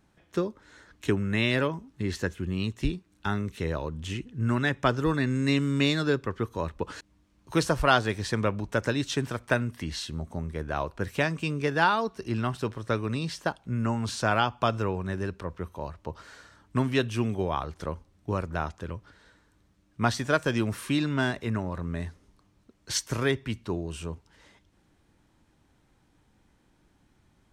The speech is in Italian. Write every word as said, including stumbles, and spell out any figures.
che un nero negli Stati Uniti, anche oggi, non è padrone nemmeno del proprio corpo. Questa frase che sembra buttata lì c'entra tantissimo con Get Out, perché anche in Get Out il nostro protagonista non sarà padrone del proprio corpo. Non vi aggiungo altro, guardatelo. Ma si tratta di un film enorme, strepitoso.